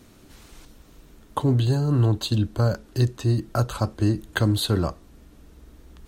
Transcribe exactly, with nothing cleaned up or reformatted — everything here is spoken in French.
Combien n'ont-ils pas été attrapés comme cela?